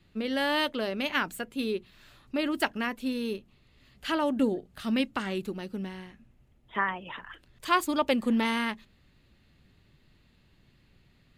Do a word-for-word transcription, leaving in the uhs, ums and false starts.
ไม่เลิกเลยไม่อาบสักทีไม่รู้จักหน้าที่ถ้าเราดุเขาไม่ไปถูกไหมคุณแม่ใช่ค่ะถ้าสมมุติเราเป็นคุณแม่